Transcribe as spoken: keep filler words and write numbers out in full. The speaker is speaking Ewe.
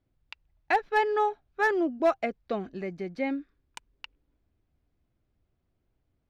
Eƒe no ƒe nugbɔ etɔ̃ le dzedzem.